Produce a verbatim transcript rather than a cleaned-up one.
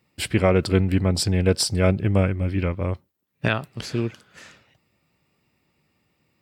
Spirale drin, wie man es in den letzten Jahren immer, immer wieder war. Ja, absolut.